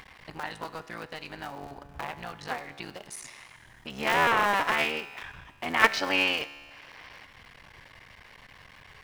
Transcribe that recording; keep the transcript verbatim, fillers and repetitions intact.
Like, might as well go through with it, even though I have no desire to do this. Yeah, I, and actually,